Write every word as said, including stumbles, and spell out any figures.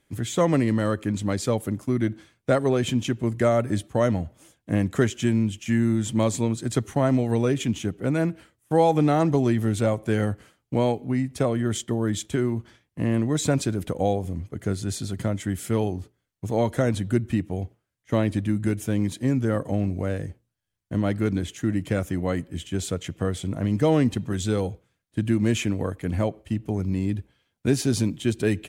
And for so many Americans, myself included, that relationship with God is primal. And Christians, Jews, Muslims, it's a primal relationship. And then for all the non-believers out there, well, we tell your stories too, and we're sensitive to all of them because this is a country filled with all kinds of good people trying to do good things in their own way. And my goodness, Trudy Cathy White is just such a person. I mean, going to Brazil to do mission work and help people in need, this isn't just a